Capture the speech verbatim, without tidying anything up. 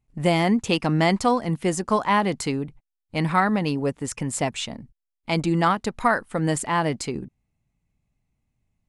Then take a mental and physical attitude in harmony with this conception, and do not depart from this attitude.